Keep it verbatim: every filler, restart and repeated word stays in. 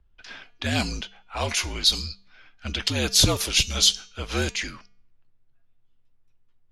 damned altruism, and declared selfishness a virtue.